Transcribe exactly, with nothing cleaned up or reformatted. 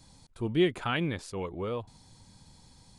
'Twill be a kindness, so it will.